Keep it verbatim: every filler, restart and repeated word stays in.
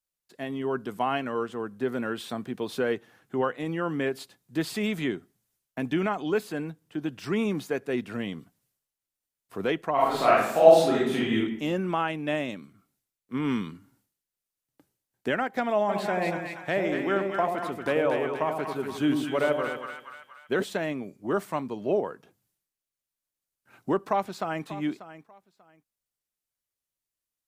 and your diviners, or diviners, some people say, who are in your midst, deceive you, and do not listen to the dreams that they dream. For they prophesy falsely to you in my name. Mm. They're not coming along saying, hey, we're prophets of Baal, we're prophets of Zeus, whatever. They're saying, we're from the Lord. We're prophesying to you